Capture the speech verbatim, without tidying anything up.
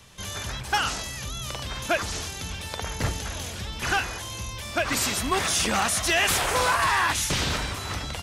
This is more justice flash!